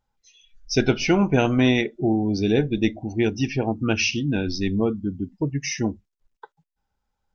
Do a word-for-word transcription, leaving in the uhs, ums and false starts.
Cette option permet aux élèves de découvrir différentes machines et modes de production.